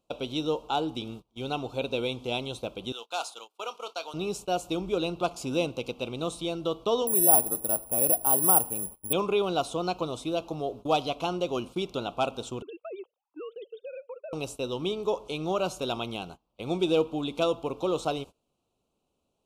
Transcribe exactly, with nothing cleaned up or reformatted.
de apellido Aldin y una mujer de veinte años de apellido Castro fueron protagonistas de un violento accidente que terminó siendo todo un milagro tras caer al margen de un río en la zona conocida como Guayacán de Golfito en la parte sur del país. Los hechos se reportaron este domingo en horas de la mañana. En un video publicado por Colosal